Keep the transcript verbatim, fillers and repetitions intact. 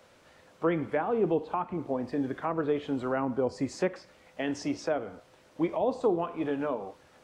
bring valuable talking points into the conversations around Bill C six and C seven. We also want you to know